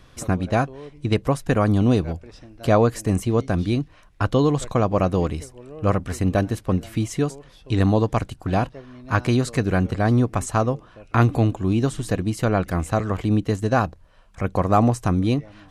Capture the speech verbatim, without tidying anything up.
Navidad y de próspero Año Nuevo, que hago extensivo también a todos los colaboradores, los representantes pontificios y de modo particular a aquellos que durante el año pasado han concluido su servicio al alcanzar los límites de edad. Recordamos también